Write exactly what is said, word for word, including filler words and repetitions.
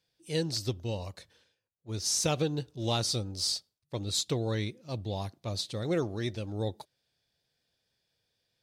ends the book with seven lessons from the story of Blockbuster. I'm going to read them real quick.